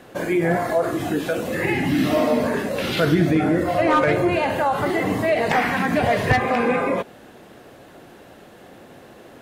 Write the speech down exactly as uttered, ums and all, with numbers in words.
Free है और special service देंगे। तो यहाँ पे कोई ऐसा ऑफर है जिससे कस्टमर जो अट्रैक्ट होंगे?